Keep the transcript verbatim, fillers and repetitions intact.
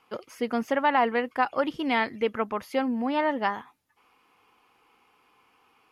se conserva la alberca original de proporción muy alargada.